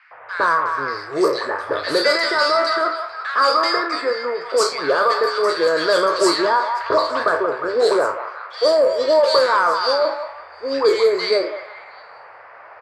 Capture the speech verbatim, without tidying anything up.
Pardon, wait like that. Mais donnez ta note, avant même que nous continuions, avant même que nous continuions, même pour dire, pour nous battre un gros bras. Un gros bravo, pour aider.